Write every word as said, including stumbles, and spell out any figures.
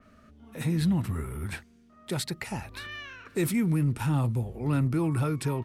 He's not rude, just a cat. If you win Powerball and build Hotel